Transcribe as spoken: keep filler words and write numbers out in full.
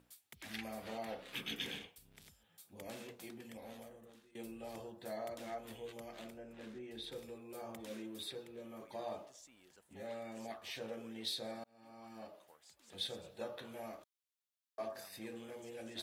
أما بعد وعن ابن عمر رضي الله تعالى عنهما أن النبي صلى الله عليه وسلم قال يا معشر النساء تصدقنا أكثرن من